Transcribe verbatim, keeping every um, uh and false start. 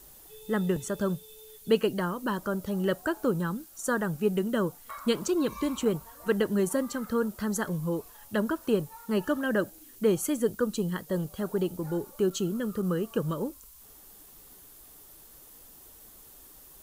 làm đường giao thông. Bên cạnh đó, bà còn thành lập các tổ nhóm do đảng viên đứng đầu, nhận trách nhiệm tuyên truyền, vận động người dân trong thôn tham gia ủng hộ, đóng góp tiền, ngày công lao động để xây dựng công trình hạ tầng theo quy định của Bộ Tiêu chí Nông thôn mới kiểu mẫu.